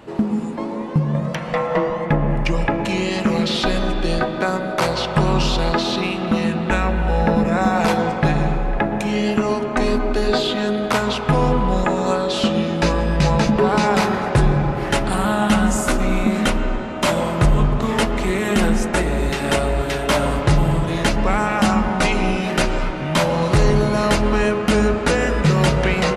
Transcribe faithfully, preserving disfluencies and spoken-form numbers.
Yo quiero hacerte tantas cosas sin enamorarte. Quiero que te sientas cómoda si vamos aparte. Así como tú quieras te hago el amor. Y para mí, modélame, bebé, no pinta.